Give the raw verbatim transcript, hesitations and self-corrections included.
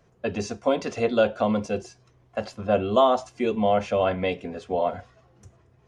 A disappointed Hitler commented, "That's the last field marshal I make in this war."